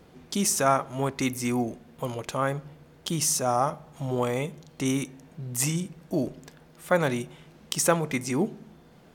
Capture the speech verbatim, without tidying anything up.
Qui ça moi te dit ou? One more time. Qui ça moi te dit ou? Finally, qui ça moi te dit ou?